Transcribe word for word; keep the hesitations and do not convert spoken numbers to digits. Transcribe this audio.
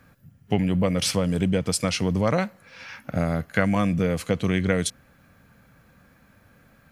Помню баннер с вами «Ребята с нашего двора», команда, в которой играют